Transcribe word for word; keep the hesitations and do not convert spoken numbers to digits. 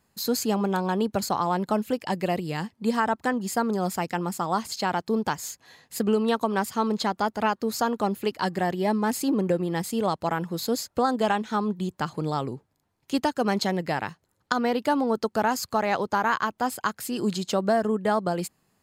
Sus yang menangani persoalan konflik agraria diharapkan bisa menyelesaikan masalah secara tuntas. Sebelumnya Komnas H A M mencatat ratusan konflik agraria masih mendominasi laporan khusus pelanggaran H A M di tahun lalu. Kita ke mancanegara. Amerika mengutuk keras Korea Utara atas aksi uji coba rudal balistik